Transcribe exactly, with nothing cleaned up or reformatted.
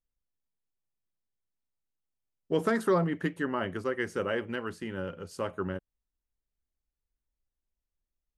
Well, thanks for letting me pick your mind because, like I said, I have never seen a, a soccer match.